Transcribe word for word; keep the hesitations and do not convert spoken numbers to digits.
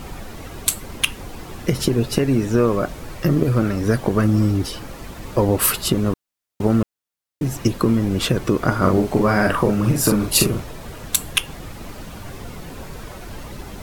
Ekiro ky'eizooba embeho neeza kuba nyingi obufu kino bw'omwezi ikumi n'ishatu ahabwokuba hariho omwezi omu kiro.